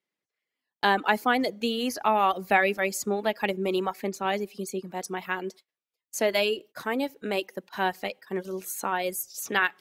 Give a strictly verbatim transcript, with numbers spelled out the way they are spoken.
Um, I find that these are very, very small. They're kind of mini muffin size, if you can see compared to my hand. So they kind of make the perfect kind of little sized snack